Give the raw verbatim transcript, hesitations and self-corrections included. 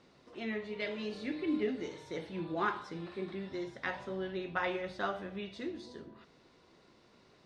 energy, that means you can do this if you want to. You can do this absolutely by yourself if you choose to.